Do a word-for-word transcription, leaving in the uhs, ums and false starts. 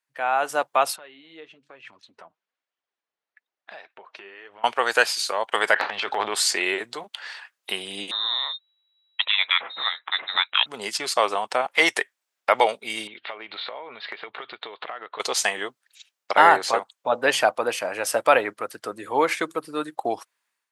Casa, passo aí e a gente vai junto, então. É, porque vamos aproveitar esse sol, aproveitar que a gente acordou cedo e. Bonito e o solzão tá. Eita! Tá bom. E falei do sol, não esqueceu o protetor, traga que eu tô sem, viu? Traga ah, aí o pode, seu. Pode deixar, pode deixar. Já separei o protetor de rosto e o protetor de corpo.